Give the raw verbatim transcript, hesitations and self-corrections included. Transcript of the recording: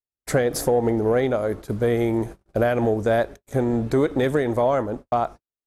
transforming the merino to being an animal that can do it in every environment, but